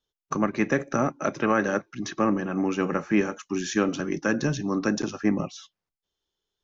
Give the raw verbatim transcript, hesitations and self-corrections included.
Com a arquitecte, ha treballat principalment en museografia, exposicions, habitatges i muntatges efímers.